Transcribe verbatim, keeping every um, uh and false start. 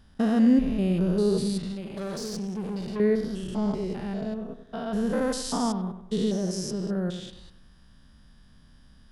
Other song is the verse.